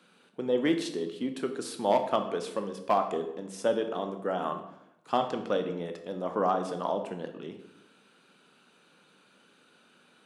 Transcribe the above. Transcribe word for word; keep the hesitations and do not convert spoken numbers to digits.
When they reached it, Hugh took a small compass from his pocket and set it on the ground, contemplating it and the horizon alternately.